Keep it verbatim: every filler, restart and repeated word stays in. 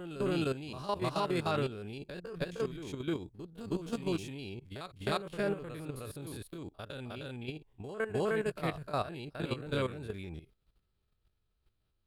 లోని మహావిహారంలోని పెద్ద భిక్షువులు బుద్ధఘోషుని వ్యాఖ్యానం ప్రశంసిస్తూ అతన్ని మోరెండ కేటక అని పిలవడం జరిగింది.